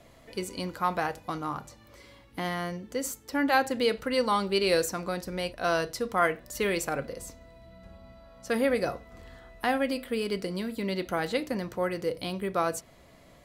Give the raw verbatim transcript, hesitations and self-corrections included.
is in combat or not. And this turned out to be a pretty long video, so I'm going to make a two-part series out of this. So here we go. I already created the new Unity project and imported the Angry Bots